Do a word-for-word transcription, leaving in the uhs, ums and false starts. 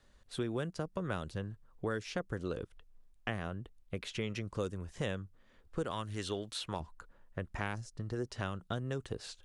So he went up a mountain where a shepherd lived, and, exchanging clothing with him, put on his old smock, and passed into the town unnoticed.